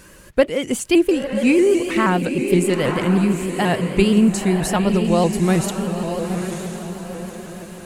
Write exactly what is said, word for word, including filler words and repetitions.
But uh, Stevie, you have visited and you've uh, been to some of the world's most